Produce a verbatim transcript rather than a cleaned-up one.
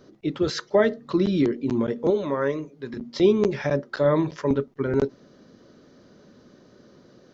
It was quite clear in my own mind that the thing had come from the planet